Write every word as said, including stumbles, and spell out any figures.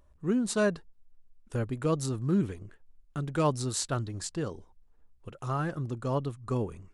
Rune said, "There be gods of moving, and gods of standing still, but I am the god of going.